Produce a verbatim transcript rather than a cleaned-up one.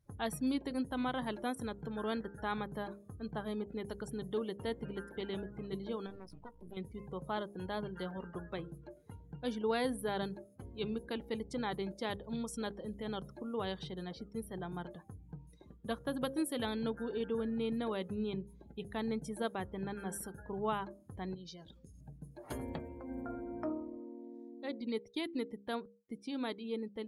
أسميت أنت مرة هل تنسى التمرين التامة أنت غيمت نتقصن الدولة تاتقلت في ليمتين الجونة نسقط بنتي توفارة انداد الدهور دبي أجل ويزارن يمكل فلتين عدين تشاد أم سنة انتنرت كل ويخشدنا شتين سلا مرة دكتور باتن سلا نجو إدو النين نوادنين يكان انتزابات الناس كروا تنيجر أدي نتكيت نتتم تتيما دي نتل